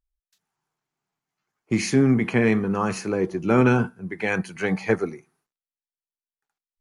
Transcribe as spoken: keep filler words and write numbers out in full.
He soon became an isolated loner and began to drink heavily.